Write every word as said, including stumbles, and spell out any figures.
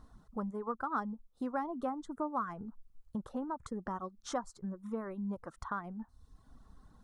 When they were gone, he ran again to the lime, and came up to the battle just in the very nick of time.